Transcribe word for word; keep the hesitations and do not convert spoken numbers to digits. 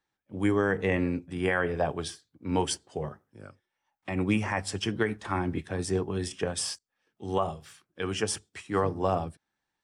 We were in the area that was most poor. Yeah. And we had such a great time because it was just love. It was just pure love.